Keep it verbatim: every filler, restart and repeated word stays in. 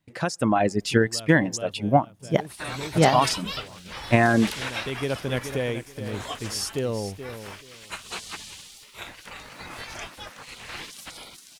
customize it to your experience that you want. Yes. That's yes. awesome. And they get up the next day and they, they still